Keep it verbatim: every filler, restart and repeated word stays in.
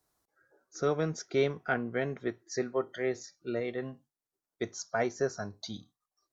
Servants came and went with silver trays laden with spices and tea.